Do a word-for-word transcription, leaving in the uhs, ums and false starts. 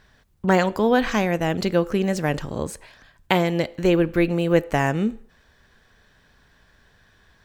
My uncle would hire them to go clean his rentals, and they would bring me with them.